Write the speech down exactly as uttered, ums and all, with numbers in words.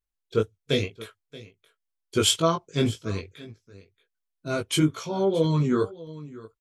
to think, to stop and think, uh, to call on your